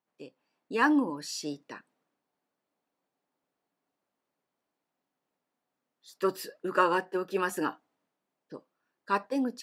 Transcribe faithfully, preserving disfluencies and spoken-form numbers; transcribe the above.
でヤグを敷いた。一つ伺っておきますが、と勝手口